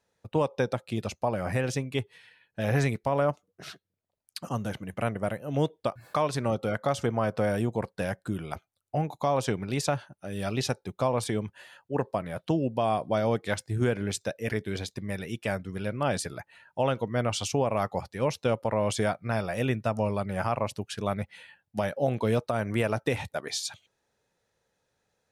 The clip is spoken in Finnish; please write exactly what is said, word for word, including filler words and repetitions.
tuotteita, kiitos paljon Helsinki, äh, Helsinki paljon, anteeksi meni brändiväri, mutta kalsinoituja kasvimaitoja ja jogurtteja kyllä. Onko kalsium lisä ja lisätty kalsium urbaania tuubaa vai oikeasti hyödyllistä erityisesti meille ikääntyville naisille? Olenko menossa suoraan kohti osteoporoosia näillä elintavoillani ja harrastuksillani vai onko jotain vielä tehtävissä?